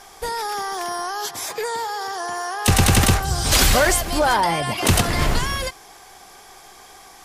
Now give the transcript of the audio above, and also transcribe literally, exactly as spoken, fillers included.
First blood.